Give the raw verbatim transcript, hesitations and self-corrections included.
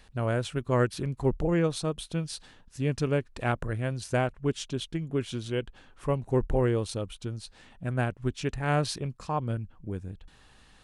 Now, as regards incorporeal substance, the intellect apprehends that which distinguishes it from corporeal substance, and that which it has in common with it.